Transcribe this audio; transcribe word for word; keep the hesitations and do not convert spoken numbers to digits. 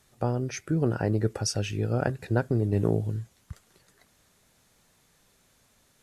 Bahn spüren einige Passagiere ein Knacken in den Ohren.